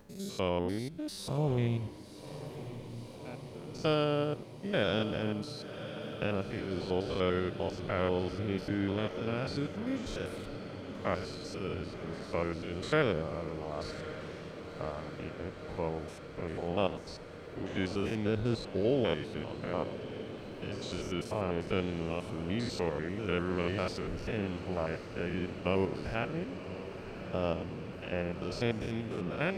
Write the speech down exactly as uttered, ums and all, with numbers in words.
Zoe. Zoe. Uh, yeah, and, and, and I think there's also lots of parallels here to uh, an acid music. I suppose in Australia over the last, uh, you know, twelve, twenty-four months, which is a thing that has always been about. It's just a time turning off a news story that everybody has to pretend like they didn't know what was happening. Um, and the same thing with that.